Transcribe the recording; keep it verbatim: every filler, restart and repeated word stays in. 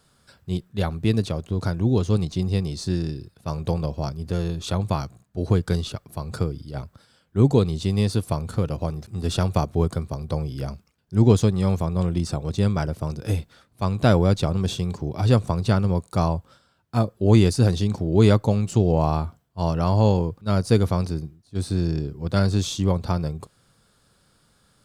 你两边的角度看，如果说你今天你是房东的话，你的想法不会跟小房客一样；如果你今天是房客的话，你你的想法不会跟房东一样。如果说你用房东的立场，我今天买了房子，哎，房贷我要缴那么辛苦啊，像房价那么高啊，我也是很辛苦，我也要工作啊，哦，然后那这个房子就是我当然是希望它能